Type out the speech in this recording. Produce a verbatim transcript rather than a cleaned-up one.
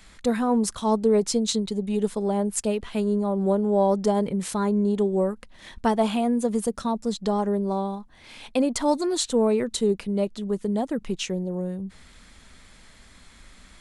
Their homes called their attention to the beautiful landscape hanging on one wall done in fine needlework by the hands of his accomplished daughter-in-law, and he told them a story or two connected with another picture in the room.